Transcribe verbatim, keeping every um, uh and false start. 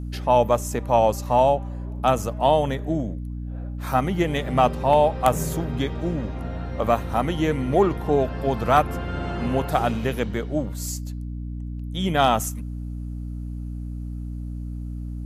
ها و سپاس ها از آن او، همه نعمت ها از سوی او و همه ملک و قدرت متعلق به اوست. این است